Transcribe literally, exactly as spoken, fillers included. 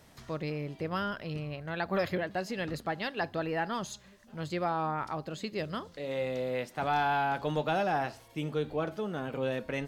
por el tema, eh, no el acuerdo de Gibraltar, sino el español. La actualidad nos, nos lleva a otros sitios, ¿no? Eh, estaba convocada a las cinco y cuarto una rueda de prensa